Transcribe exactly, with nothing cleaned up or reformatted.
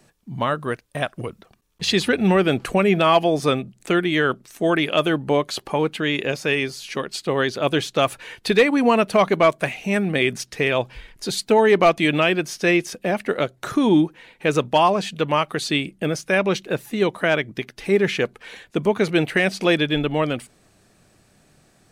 Margaret Atwood. She's written more than twenty novels and thirty or forty other books, poetry, essays, short stories, other stuff. Today we want to talk about The Handmaid's Tale. It's a story about the United States after a coup has abolished democracy and established a theocratic dictatorship. The book has been translated into more than